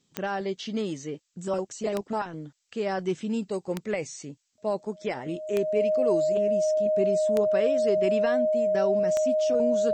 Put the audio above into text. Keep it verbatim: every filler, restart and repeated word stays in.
Tra le cinese, Zhou Xiaoquan, che ha definito complessi, poco chiari e pericolosi i rischi per il suo paese derivanti da un massiccio uso